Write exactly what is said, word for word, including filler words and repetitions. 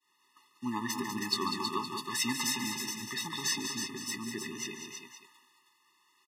Una vez terminan sus baños, los pacientes empiezan a recibir una atención de deliciosa.